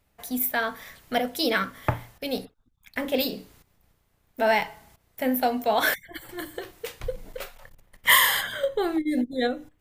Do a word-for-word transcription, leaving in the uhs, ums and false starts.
chissa marocchina. Quindi anche lì, vabbè, pensa un po'. Oh mio Dio.